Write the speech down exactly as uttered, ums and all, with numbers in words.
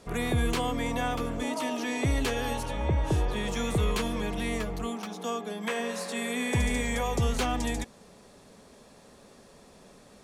Привело меня в обитель железки, где чувства умерли от рук жестокой мести. Ее глаза мне